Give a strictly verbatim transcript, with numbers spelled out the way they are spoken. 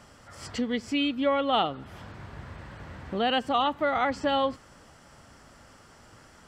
to receive your love. Let us offer ourselves